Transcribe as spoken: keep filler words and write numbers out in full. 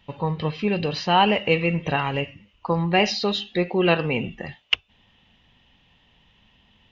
Con profilo dorsale e ventrale convesso specularmente.